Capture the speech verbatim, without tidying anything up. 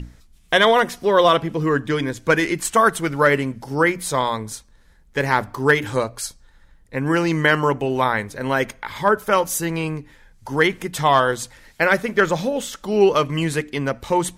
and I want to explore a lot of people who are doing this, but it, it starts with writing great songs that have great hooks and really memorable lines and like heartfelt singing, great guitars. And I think there's a whole school of music in the post